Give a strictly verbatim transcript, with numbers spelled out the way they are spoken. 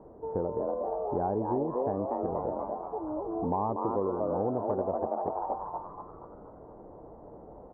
ಹೇಳಬೇಕು, ಯಾರಿಗೂ ಥ್ಯಾಂಕ್ಸ್ ಹೇಳಬೇಕು. ಮಾತುಗಳು ಮೌನ ಪಡೆದ ಹೊತ್ತು